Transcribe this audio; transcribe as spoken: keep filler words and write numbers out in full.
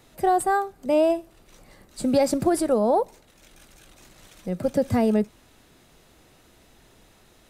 틀어서 네 준비하신 포즈로 포토타임을